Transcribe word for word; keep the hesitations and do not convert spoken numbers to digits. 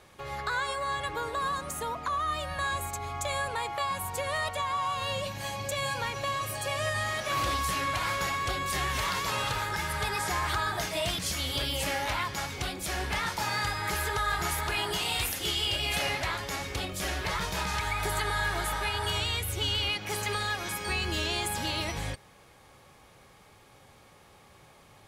I wanna belong, so I must do my best today. Do my best today. Winter wrap up, winter wrap up. Let's finish our holiday cheer. Winter wrap up, winter wrap up. 'Cause tomorrow spring is here. Winter wrap up, winter wrap up. 'Cause tomorrow spring is here. 'Cause tomorrow spring is here.